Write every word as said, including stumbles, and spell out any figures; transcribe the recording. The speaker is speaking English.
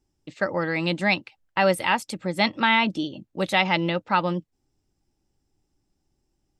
for ordering a drink. I was asked to present my I D, which I had no problem